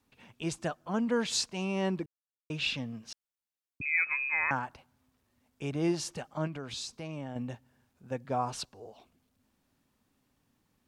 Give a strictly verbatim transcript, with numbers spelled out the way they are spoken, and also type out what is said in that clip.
is to understand Galatians. It is to understand the gospel.